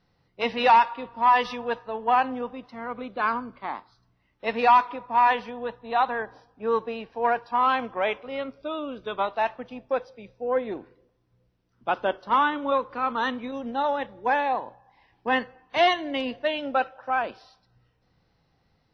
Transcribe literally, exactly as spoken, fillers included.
If he occupies you with the one, you'll be terribly downcast. If he occupies you with the other, you'll be for a time greatly enthused about that which he puts before you. But the time will come, and you know it well, when anything but Christ